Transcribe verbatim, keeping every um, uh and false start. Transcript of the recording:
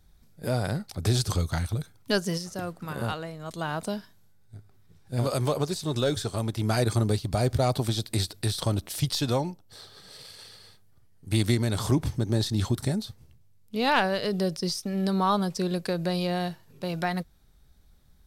Ja, hè? Dat is het toch ook eigenlijk? Dat is het ook, maar ja. alleen wat later. Ja. Ja. En wat is dan het leukste? Gewoon met die meiden gewoon een beetje bijpraten? Of is het, is het, is het gewoon het fietsen dan? Weer, weer met een groep met mensen die je goed kent? Ja, dat is normaal natuurlijk. Ben je, ben je bijna